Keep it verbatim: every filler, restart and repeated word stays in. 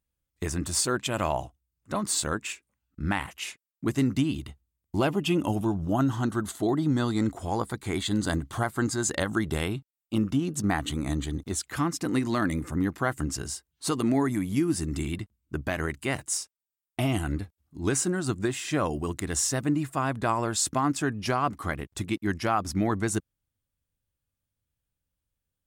isn't to search at all. Don't search. Match with Indeed. Leveraging over one hundred forty million qualifications and preferences every day, Indeed's matching engine is constantly learning from your preferences. So the more you use Indeed, the better it gets. And listeners of this show will get a seventy-five dollars sponsored job credit to get your jobs more visible.